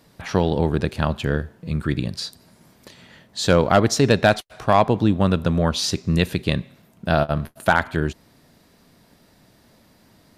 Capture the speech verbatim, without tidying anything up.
natural over-the-counter ingredients. So I would say that that's probably one of the more significant um, factors